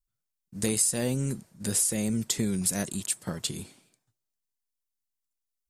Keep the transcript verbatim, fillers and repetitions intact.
They sang the same tunes at each party.